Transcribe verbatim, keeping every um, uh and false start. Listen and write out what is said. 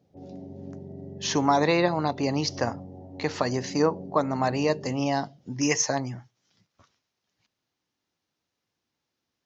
Su madre era una pianista que falleció cuando María tenía diez años.